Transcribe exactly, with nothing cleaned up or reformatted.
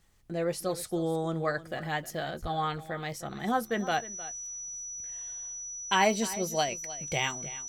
there was still school and work that had to go on for my son and my husband, but I just was like down.